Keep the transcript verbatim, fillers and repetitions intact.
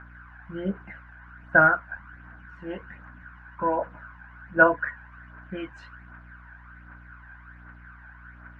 に、さん、し、ご、ろく、なな